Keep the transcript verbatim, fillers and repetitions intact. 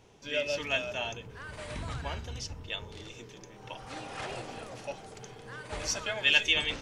sull'altare. Quanto ne sappiamo di, di Pop? Oh, ne sappiamo relativamente